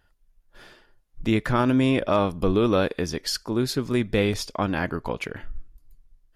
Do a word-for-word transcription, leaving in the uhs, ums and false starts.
The economy of Balula is exclusively based on agriculture.